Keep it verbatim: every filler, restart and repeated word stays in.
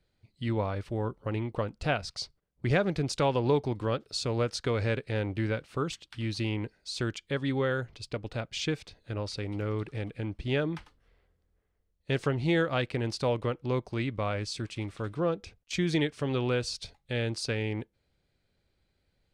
U I for running grunt tasks. We haven't installed a local grunt, so let's go ahead and do that first using search everywhere. Just double tap shift and I'll say node and N P M. And from here I can install grunt locally by searching for grunt, choosing it from the list and saying